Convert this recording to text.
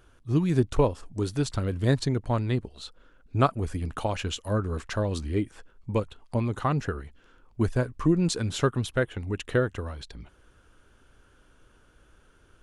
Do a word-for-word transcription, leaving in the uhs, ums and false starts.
Louis the Twelfth was this time advancing upon Naples, not with the incautious ardor of Charles the Eighth, but, on the contrary, with that prudence and circumspection which characterized him.